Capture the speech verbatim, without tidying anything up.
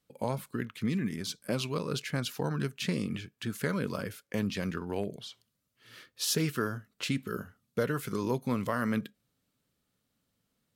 off-grid communities, as well as transformative change to family life and gender roles. Safer, cheaper, better for the local environment